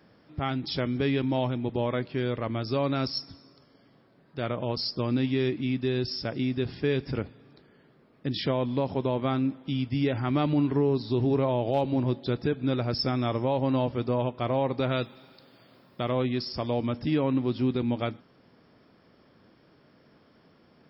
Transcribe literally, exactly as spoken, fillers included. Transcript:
پنجشنبه ماه مبارک رمضان است، در آستانه عید سعید فطر. انشاءالله خداوند عیدی هممون رو ظهور آقامون حجت ابن الحسن ارواح و نافداها قرار دهد، برای سلامتی آن وجود مقدس